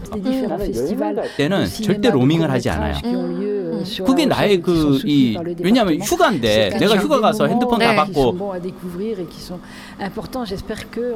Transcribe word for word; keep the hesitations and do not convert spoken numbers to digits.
때는 절대 로밍을 하지 않아요. 음. 그게 나의 그 이 왜냐하면 휴가인데 내가 휴가 가서 핸드폰 네. 다 받고